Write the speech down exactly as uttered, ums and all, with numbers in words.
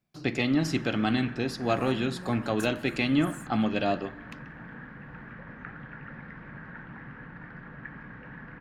Pequeñas y permanentes o arroyos con caudal pequeño a moderado.